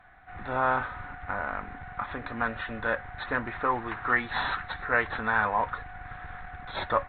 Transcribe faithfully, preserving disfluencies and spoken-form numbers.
there. Um, I think I mentioned it. It's going to be filled with grease to create an airlock to stop